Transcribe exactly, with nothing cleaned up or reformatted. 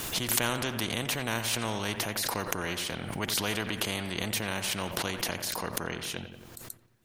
He founded the International Latex Corporation, which later became the International Playtex Corporation.